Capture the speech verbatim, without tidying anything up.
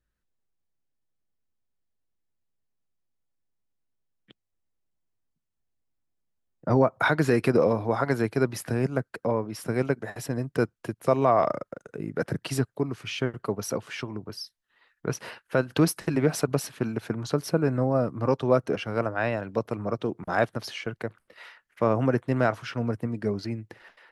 هو حاجة زي كده، اه هو حاجة زي كده بيستغلك، اه بيستغلك بحيث ان انت تطلع، يبقى تركيزك كله في الشركة وبس او في الشغل وبس. بس فالتويست اللي بيحصل بس في ال- في المسلسل ان هو مراته بقى تبقى شغالة معاه، يعني البطل مراته معاه في نفس الشركة، فهما الاتنين ما يعرفوش ان هما الاتنين متجوزين.